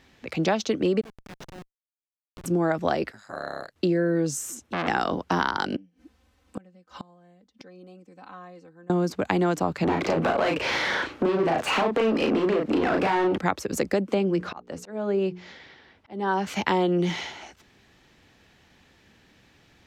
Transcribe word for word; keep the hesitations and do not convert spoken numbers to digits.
the congestion. Maybe it's more of like her ears, you know, um, what do they call it? Draining through the eyes or her nose. I know it's all connected, but like maybe that's helping. Maybe, you know, again, perhaps it was a good thing we caught this early enough. And